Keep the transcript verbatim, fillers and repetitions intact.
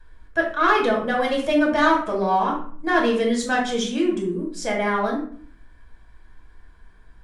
"But I don't know anything about the law, not even as much as you do," said Alan.